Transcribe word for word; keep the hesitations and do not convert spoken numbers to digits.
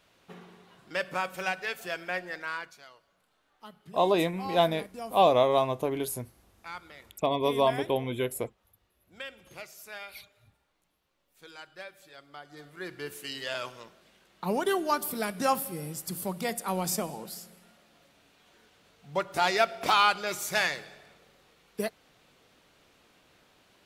Philadelphia alayım yani ağır ağır anlatabilirsin. Sana da zahmet olmayacaksa. I wouldn't want Philadelphians to forget ourselves. But I partner saying